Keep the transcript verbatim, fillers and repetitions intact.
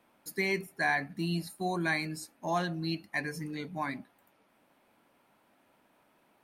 states that these four lines all meet at a single point.